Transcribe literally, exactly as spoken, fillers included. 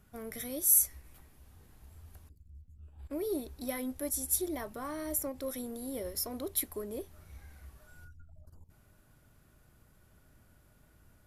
En Grèce? Oui, il y a une petite île là-bas, Santorini, euh, sans doute tu connais.